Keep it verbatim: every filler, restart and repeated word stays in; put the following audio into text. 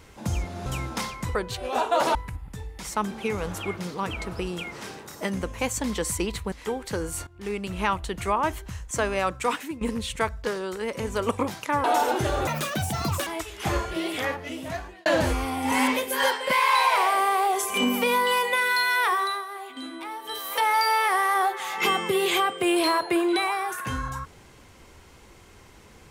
Some parents wouldn't like to be in the passenger seat with daughters learning how to drive, so our driving instructor has a lot of courage.